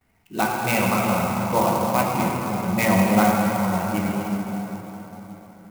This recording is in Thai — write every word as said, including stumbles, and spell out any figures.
รักแมวมากกว่าก่อนวัดแมวรัก